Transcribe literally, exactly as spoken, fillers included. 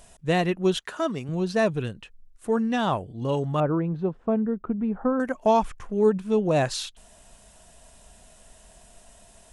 That it was coming was evident, for now low mutterings of thunder could be heard off toward the west.